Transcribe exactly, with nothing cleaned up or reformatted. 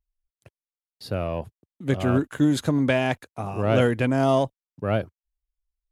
So Victor uh, Cruz coming back, uh, right. Larry Donnell. Right.